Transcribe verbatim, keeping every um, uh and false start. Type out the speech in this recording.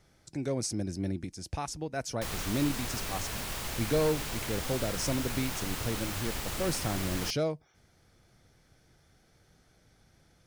can go and submit as many beats as possible. That's right, as many beats as possible. We go, we create a folder out of some of the beats, and we play them here for the first time here on the show.